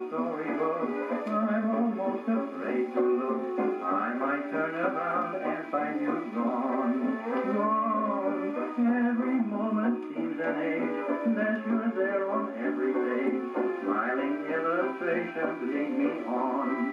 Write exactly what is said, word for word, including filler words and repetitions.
storybook. I'm almost afraid to look. I might turn around and find you gone, gone. Every moment seems an age, that you're there on every page. Smiling illustrations lead me on.